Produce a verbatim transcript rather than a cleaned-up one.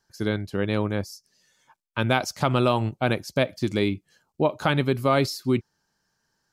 accident or an illness, and that's come along unexpectedly, what kind of advice would